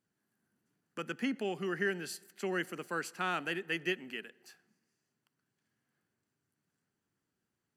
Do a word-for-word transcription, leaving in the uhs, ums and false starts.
But the people who are hearing this story for the first time, they, they didn't get it.